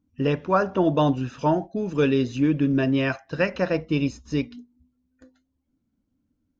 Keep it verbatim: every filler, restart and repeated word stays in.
Les poils tombants du front couvrent les yeux d'une manière très caractéristique.